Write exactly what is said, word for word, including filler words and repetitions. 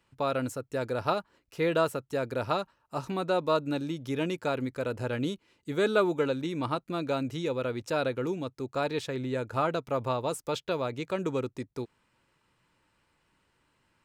ಚಂಪಾರಣ್ ಸತ್ಯಾಗ್ರಹ, ಖೇಡಾ ಸತ್ಯಾಗ್ರಹ, ಅಹ್ಮದಾಬಾದ್ ನಲ್ಲಿ ಗಿರಣಿ ಕಾರ್ಮಿಕರ ಧರಣಿ ಇವೆಲ್ಲವುಗಳಲ್ಲಿ ಮಹಾತ್ಮ ಗಾಂಧೀ ಅವರ ವಿಚಾರಗಳು ಮತ್ತು ಕಾರ್ಯಶೈಲಿಯ ಗಾಢ ಪ್ರಭಾವ ಸ್ಪಷ್ಟವಾಗಿ ಕಂಡುಬರುತ್ತಿತ್ತು.